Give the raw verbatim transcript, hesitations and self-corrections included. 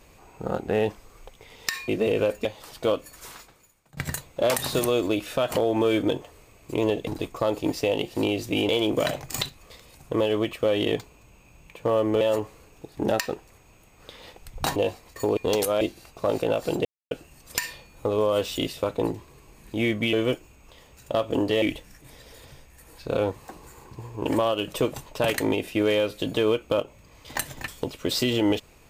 Right there. See there, that guy. It's got absolutely fuck all movement in it. The clunking sound you can hear is the anyway. No matter which way you try and move down, there's nothing. Yeah, pull it anyway, clunking up and down. But otherwise she's fucking you move it up and down. So it might have took taken me a few hours to do it, but it's precision.